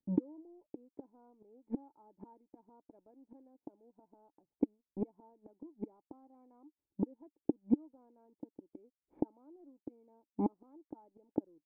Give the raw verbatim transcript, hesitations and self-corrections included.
डोमो एकः मेघ आधारितः प्रबन्धनसमूहः अस्ति यः लघुव्यापाराणां बृहत् उद्योगानां च कृते समानरूपेण महान् कार्यं करोति।